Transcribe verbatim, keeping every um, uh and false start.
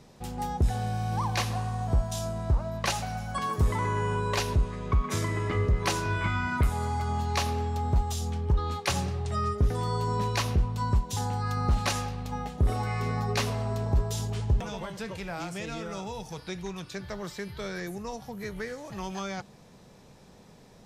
Tranquila, y menos los ojos, tengo un ochenta por ciento de un ojo que veo, no me voy a...